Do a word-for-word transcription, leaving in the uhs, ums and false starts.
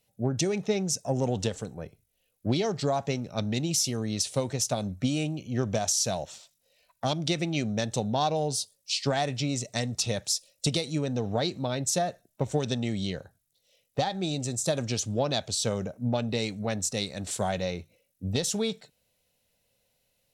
we're doing things a little differently. We are dropping a mini series focused on being your best self. I'm giving you mental models, strategies, and tips to get you in the right mindset before the new year. That means instead of just one episode, Monday, Wednesday, and Friday, this week,